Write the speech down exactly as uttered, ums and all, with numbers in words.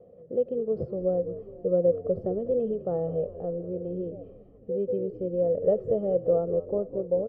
लेकिन वो सुबह इबादत को समझ नहीं पाया है, अभी भी नहीं। जी टीवी सीरियल रब्स है दुआ में कोर्ट में बहुत